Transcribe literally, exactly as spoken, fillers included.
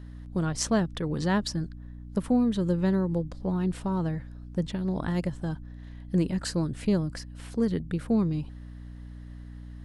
When I slept or was absent, the forms of the venerable blind father, the gentle Agatha, and the excellent Felix flitted before me.